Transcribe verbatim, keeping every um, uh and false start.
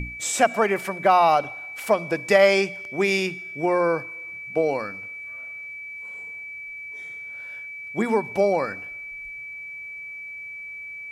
separated from God from the day we were born. We were born